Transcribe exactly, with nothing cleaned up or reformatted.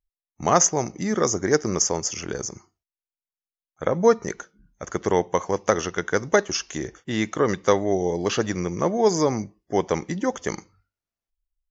маслом и разогретым на солнце железом. Работник, от которого пахло так же, как и от батюшки, и, кроме того, лошадиным навозом, потом и дегтем,